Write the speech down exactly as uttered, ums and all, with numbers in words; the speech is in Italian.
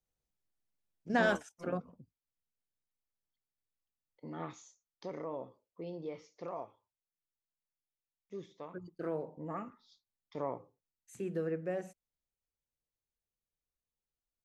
Nastro. Nastro, quindi è stro, giusto? Nastro. Sì, dovrebbe essere.